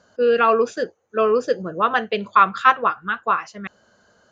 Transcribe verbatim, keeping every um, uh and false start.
คือเรารู้สึกเรารู้สึกเหมือนว่ามันเป็นความคาดหวังมากกว่าใช่ไหม